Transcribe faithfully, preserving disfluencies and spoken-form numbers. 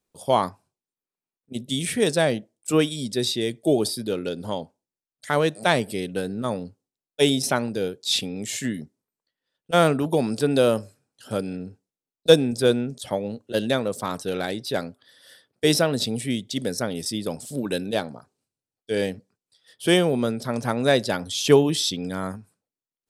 话，你的确在追忆这些过世的人齁，它会带给人那种悲伤的情绪。那如果我们真的很认真从能量的法则来讲，悲伤的情绪基本上也是一种负能量嘛，对，所以我们常常在讲修行啊，